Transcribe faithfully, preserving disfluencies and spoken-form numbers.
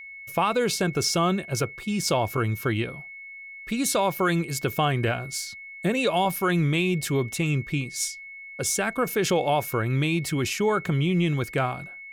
The Father sent the Son as a peace offering for you. Peace offering is defined as any offering made to obtain peace, a sacrificial offering made to assure communion with God.